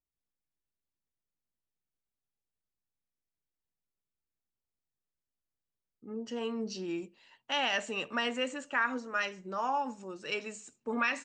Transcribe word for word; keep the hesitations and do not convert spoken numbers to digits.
Entendi. É, assim, mas esses carros mais novos, eles, por mais